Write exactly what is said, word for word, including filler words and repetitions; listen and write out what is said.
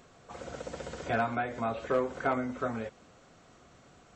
Can I make my stroke coming from an